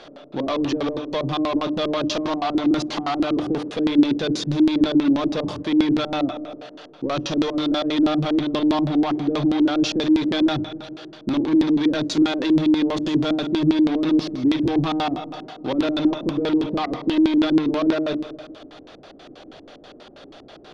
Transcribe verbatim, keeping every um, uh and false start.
وأوجب الطهارة وشرع المسح على الخفين تسهيلا وتخفيفا. وأشهد أن لا إله إلا الله وحده لا شريك له، نؤمن بأسمائه وصفاته ونثبتها ولا نقبل تعطيلا ولا